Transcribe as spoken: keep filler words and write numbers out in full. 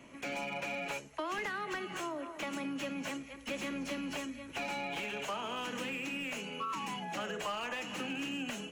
போடாமல் போட்ட மஞ்சம் ஜம் ஜம் ஜம் ஜம் இரு பார்வை அது பாடட்டும்